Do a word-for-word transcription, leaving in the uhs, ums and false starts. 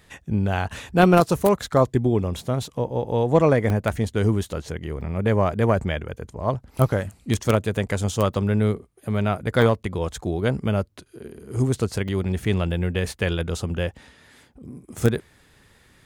Nej. Nej, men alltså folk ska alltid bo någonstans och, och, och våra lägenheter finns då i huvudstadsregionen och det var, det var ett medvetet val. Okay. Just för att jag tänker som så att om det nu, jag menar, det kan ju alltid gå åt skogen, men att uh, huvudstadsregionen i Finland är nu det stället då som det, för det